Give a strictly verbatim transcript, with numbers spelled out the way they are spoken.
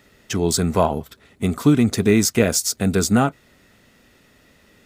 individuals involved, including today's guests, and does not